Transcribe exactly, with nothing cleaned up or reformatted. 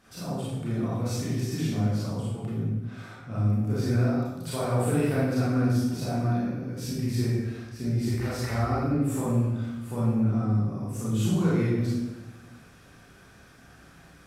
Das ausprobieren, auch was stilistisch Neues ausprobieren. Ähm, das sind ja zwei Auffälligkeiten. Das einmal, das einmal sind, diese, sind diese Kaskaden von, von, äh, von Suchergebnissen.